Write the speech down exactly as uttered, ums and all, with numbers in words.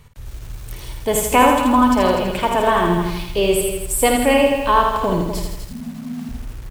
The Scout motto in Catalan is Sempre a punt.